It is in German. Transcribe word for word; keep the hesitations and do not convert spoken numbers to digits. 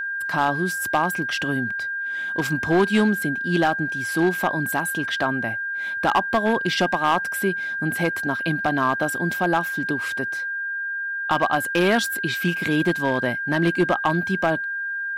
K-Haus zu Basel geströmt. Auf dem Podium sind einladende Sofa und Sessel gestanden. Der Apero war schon bereit und es hat nach Empanadas und Falafel duftet. Aber als erstes ist viel geredet worden, nämlich über Antibal-